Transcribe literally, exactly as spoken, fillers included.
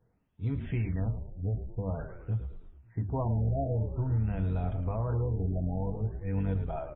Infine, verso est, si può ammirare il tunnel arboreo dell'amore e un erbario.